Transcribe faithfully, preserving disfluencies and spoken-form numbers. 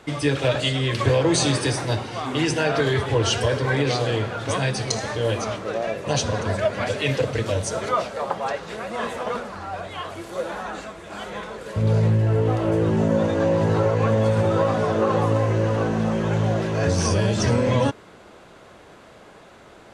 Где-то и в Беларуси, естественно, и знают ее и в Польше. Поэтому, если знаете, как подпевать, наша проблема — это интерпретация.